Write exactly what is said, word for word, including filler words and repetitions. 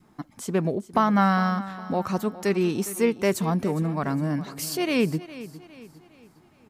집에 뭐 오빠나 뭐 가족들이 있을 때 저한테 오는 거랑은 확실히 느,